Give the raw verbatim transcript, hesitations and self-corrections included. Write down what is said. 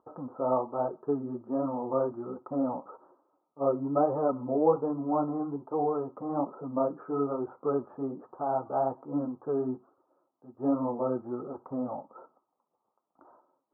reconcile back to your general ledger accounts. Uh, you may have more than one inventory account, so make sure those spreadsheets tie back into the general ledger accounts.